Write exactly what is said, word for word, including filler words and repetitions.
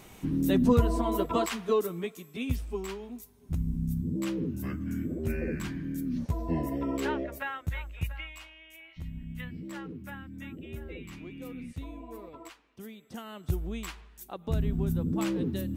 They put us on the bus and go to Mickey D's, fool. Talk about Mickey D's. Just talk about Mickey D's. We go to SeaWorld three times a week. A buddy with a partner that